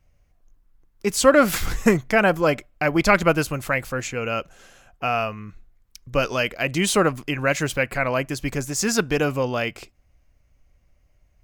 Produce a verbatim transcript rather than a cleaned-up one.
it's sort of kind of like, we talked about this when Frank first showed up. Um, but like, I do sort of in retrospect kind of like this because this is a bit of a like,